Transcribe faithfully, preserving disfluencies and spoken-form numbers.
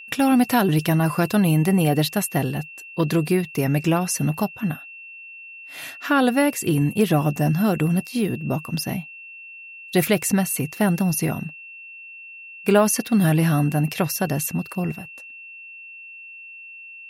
Klar med tallrikarna sköt hon in det nedersta stället och drog ut det med glasen och kopparna. Halvvägs in i raden hörde hon ett ljud bakom sig. Reflexmässigt vände hon sig om. Glaset hon höll i handen krossades mot golvet.